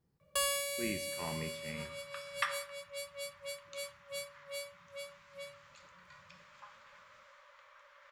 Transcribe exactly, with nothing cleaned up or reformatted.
Please call me James.